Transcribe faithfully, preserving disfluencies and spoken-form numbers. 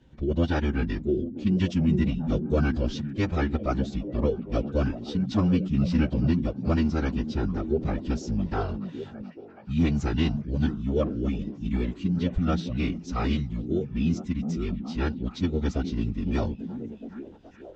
보도자료를 내고 퀸즈 주민들이 여권을 더 쉽게 발급받을 수 있도록 여권 신청 및 갱신을 돕는 여권 행사를 개최한다고 밝혔습니다. 이 행사는 오늘 이월 오일 일요일 퀸즈 플러싱의 사일육오 메인스트리트에 위치한 우체국에서 진행되며